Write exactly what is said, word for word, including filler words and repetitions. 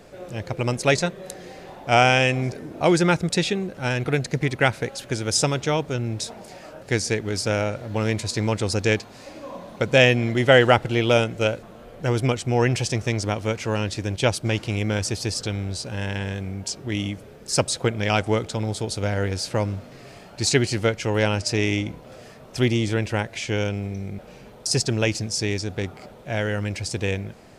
a couple of months later. And I was a mathematician and got into computer graphics because of a summer job and because it was uh, one of the interesting modules I did. But then we very rapidly learned that there was much more interesting things about virtual reality than just making immersive systems, and we subsequently I've worked on all sorts of areas from distributed virtual reality, three D user interaction, system latency is a big area I'm interested in.